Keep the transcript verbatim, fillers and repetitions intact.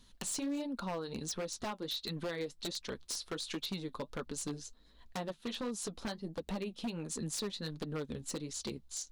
Assyrian colonies were established in various districts for strategical purposes, and officials supplanted the petty kings in certain of the northern city-states.